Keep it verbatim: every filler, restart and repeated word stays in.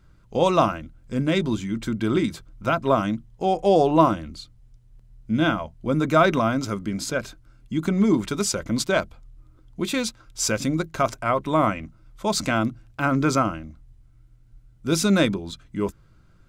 or line enables you to delete that line or all lines. Now, when the guidelines have been set, you can move to the second step, which is setting the cut-out line for scan and design. This enables your